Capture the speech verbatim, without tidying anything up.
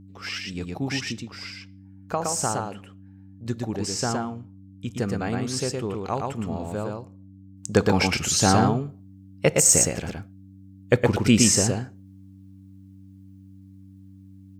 e acústicos, calçado, decoração e também no setor automóvel, da construção, etcétera. A cortiça